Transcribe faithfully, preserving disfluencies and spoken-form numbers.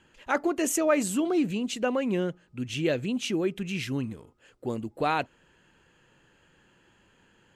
aconteceu às uma e vinte da manhã do dia vinte e oito de junho, quando o quadro